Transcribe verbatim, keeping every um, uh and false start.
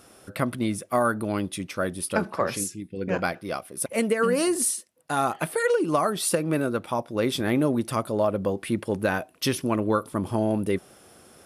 companies are going to try to start pushing people to yeah. go back to the office. And there mm-hmm. is uh, a fairly large segment of the population. I know we talk a lot about people that just want to work from home. They